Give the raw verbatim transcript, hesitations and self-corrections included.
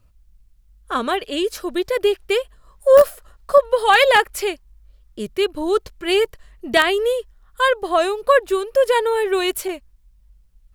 আমার এই ছবিটা দেখতে, উফ্, খুব ভয় লাগছে। এতে ভূত, প্রেত, ডাইনি আর ভয়ঙ্কর জন্তু জানোয়ার রয়েছে।